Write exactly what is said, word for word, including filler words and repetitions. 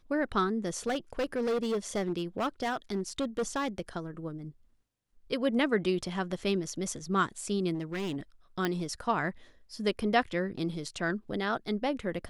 Whereupon the slight Quaker lady of seventy walked out and stood beside the colored woman. It would never do to have the famous Missus Mott seen in the rain on his car, so the conductor, in his turn, went out and begged her to come